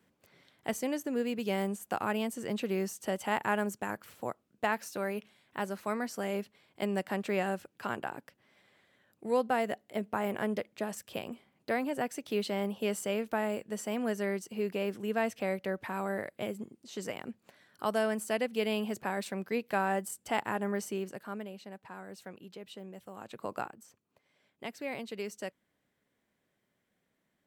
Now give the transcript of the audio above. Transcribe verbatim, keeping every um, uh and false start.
As soon as the movie begins, the audience is introduced to Tet Adams' back for- backstory as a former slave in the country of Kahndaq, ruled by, the, by an unjust king. During his execution, he is saved by the same wizards who gave Levi's character power in Shazam. Although instead of getting his powers from Greek gods, Tet Adam receives a combination of powers from Egyptian mythological gods. Next, we are introduced to